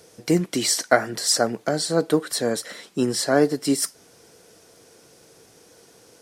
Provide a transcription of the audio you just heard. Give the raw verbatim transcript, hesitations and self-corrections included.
A dentist and some other doctors inside this